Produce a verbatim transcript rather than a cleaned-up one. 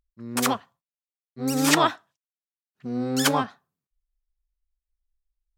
Mwah. Mwah. Mwah.